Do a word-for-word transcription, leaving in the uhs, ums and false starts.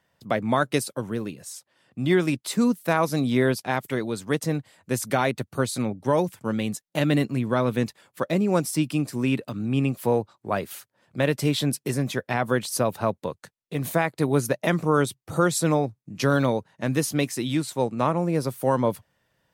by Marcus Aurelius. Nearly two thousand years after it was written, this guide to personal growth remains eminently relevant for anyone seeking to lead a meaningful life. Meditations isn't your average self-help book. In fact, it was the emperor's personal journal, and this makes it useful not only as a form of